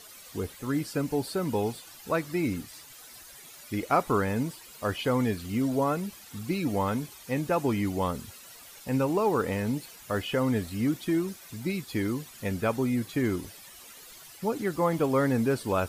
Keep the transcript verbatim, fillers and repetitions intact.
with three simple symbols like these. The upper ends are shown as U one, V one, and W one, and the lower ends are shown as U two, V two, and W two. What you're going to learn in this lesson